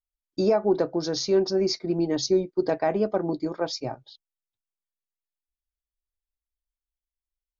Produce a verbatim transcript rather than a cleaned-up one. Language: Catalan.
Hi ha hagut acusacions de discriminació hipotecària per motius racials.